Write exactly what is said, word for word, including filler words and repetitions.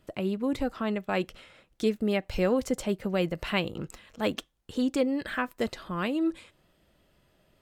able to kind of like give me a pill to take away the pain. Like, he didn't have the time